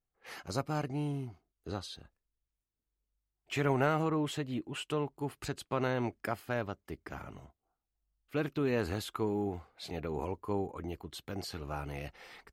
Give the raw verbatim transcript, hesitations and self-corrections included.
A za pár dní zase. Čirou náhodou sedí u stolku v předspaném kafé Vatikánu. Flirtuje s hezkou, snědou holkou od někud z Pensylvánie,